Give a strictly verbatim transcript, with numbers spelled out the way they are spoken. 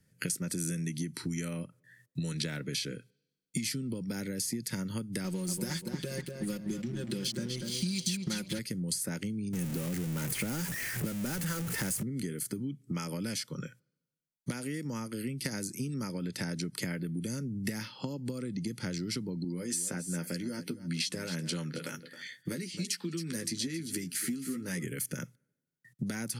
قسمت زندگی پویا منجر بشه. ایشون با بررسی تنها دوازده کودک و بدون داشتن هیچ مدرک مستقیم این ادعا رو مطرح و بعد هم تصمیم گرفته بود مقالش کنه. بقیه محققین که از این مقاله تعجب کرده بودن ده ها بار دیگه پژوهشو با گروه‌های صد نفری و حتی بیشتر انجام دادن، ولی هیچ کدوم نتیجه ویکفیلد رو نگرفتن. بعدها